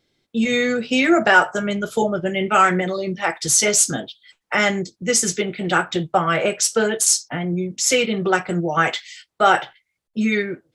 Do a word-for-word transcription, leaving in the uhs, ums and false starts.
You hear about them in the form of an environmental impact assessment, and this has been conducted by experts, and you see it in black and white, but you